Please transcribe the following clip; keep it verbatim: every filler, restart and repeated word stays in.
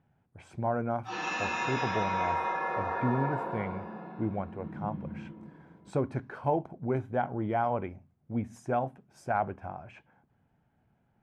We're smart enough or capable enough of doing the thing we want to accomplish. So to cope with that reality, we self-sabotage